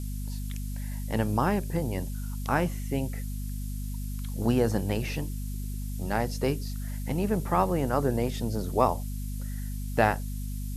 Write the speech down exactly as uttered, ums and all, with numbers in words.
And in my opinion, I think we as a nation, United States, and even probably in other nations as well, that